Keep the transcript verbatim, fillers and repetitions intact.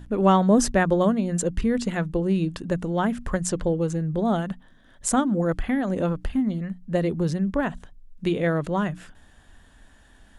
But while most Babylonians appear to have believed that the life principle was in blood, some were apparently of opinion that it was in breath, the air of life.